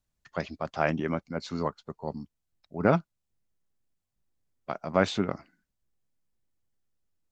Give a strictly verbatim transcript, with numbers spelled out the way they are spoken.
sprechen Parteien, die immer mehr Zuwachs bekommen. Oder? Weißt du da?